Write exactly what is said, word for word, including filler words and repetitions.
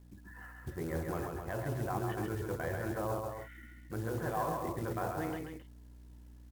Deswegen erstmal herzlichen Dank, schön, dass ich dabei sein darf. Man hört heraus, ich bin der Patrick.